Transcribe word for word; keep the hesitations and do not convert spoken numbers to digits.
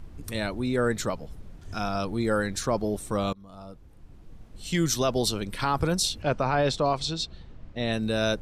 yeah, we are in trouble. Uh, we are in trouble from uh, huge levels of incompetence at the highest offices, and uh,